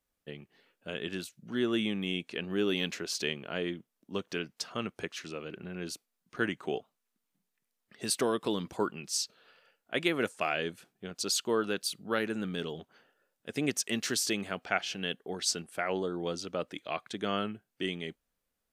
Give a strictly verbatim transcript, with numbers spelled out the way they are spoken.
Uh, it is really unique and really interesting. I looked at a ton of pictures of it, and it is pretty cool. Historical importance. I gave it a five. You know, it's a score that's right in the middle. I think it's interesting how passionate Orson Fowler was about the Octagon being a